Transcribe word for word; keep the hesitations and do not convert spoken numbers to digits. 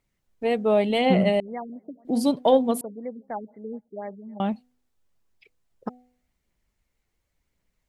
Ve böyle Hı hı. e, yani çok uzun olmasa bile bir tatile ihtiyacım var.